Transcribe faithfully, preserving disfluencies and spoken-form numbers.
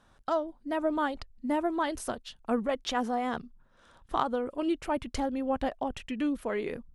"Oh, never mind, never mind such, a wretch as I am. Father, only try to tell me what I ought to do for you.